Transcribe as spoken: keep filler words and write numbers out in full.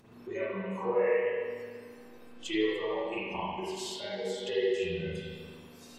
Young Clay, Geothermal heat pump is a single stage unit.